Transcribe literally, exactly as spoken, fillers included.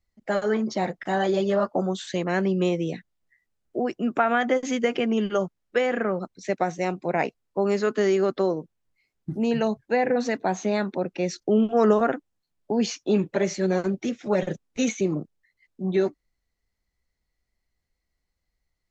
He estado encharcada, ya lleva como semana y media. Uy, para más decirte que ni los perros se pasean por ahí. Con eso te digo todo. Ni los perros se pasean porque es un olor, uy, impresionante y fuertísimo. Yo